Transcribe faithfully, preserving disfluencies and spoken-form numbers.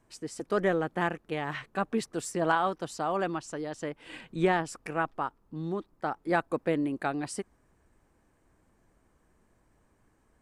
Se todella tärkeä kapistus siellä autossa olemassa ja se jääskrapa, mutta Jaakko Penninkangas